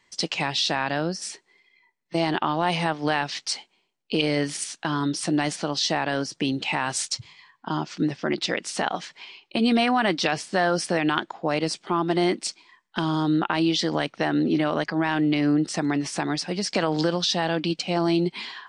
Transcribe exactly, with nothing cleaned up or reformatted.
to cast shadows, then all I have left is um, some nice little shadows being cast uh, from the furniture itself. And you may want to adjust those so they're not quite as prominent. Um, I usually like them, you know, like around noon, somewhere in the summer. So I just get a little shadow detailing